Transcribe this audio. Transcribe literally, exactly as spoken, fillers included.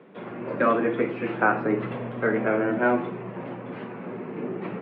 Skeleton fixtures capacity thirty-seven hundred pounds.